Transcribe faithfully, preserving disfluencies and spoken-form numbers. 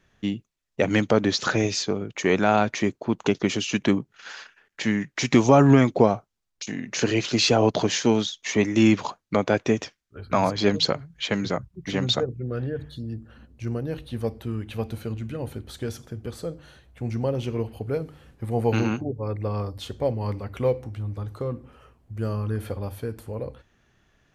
Il n'y a même pas de stress. euh, Tu es là, tu écoutes quelque chose, tu te, tu, tu te vois loin, quoi. Tu, tu réfléchis à autre chose, tu es libre dans ta tête. Et c'est- Non, j'aime ça, j'aime ça, Tu le j'aime ça. faire d'une manière qui, d'une manière qui va te, qui va te faire du bien en fait. Parce qu'il y a certaines personnes qui ont du mal à gérer leurs problèmes et vont avoir Mhm. recours à de la, je sais pas moi, à de la clope ou bien de l'alcool ou bien aller faire la fête, voilà.